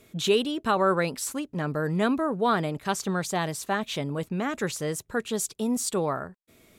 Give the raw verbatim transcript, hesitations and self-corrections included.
J D Power ranks Sleep Number number one in customer satisfaction with mattresses purchased in-store.